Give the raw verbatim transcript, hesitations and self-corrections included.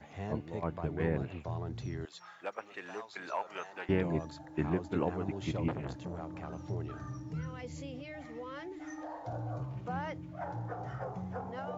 handpicked by Willa and volunteers. لبس اللب الأبيض ده جامد، اللب الأبيض الكبير throughout California. Now I see here's one, but no.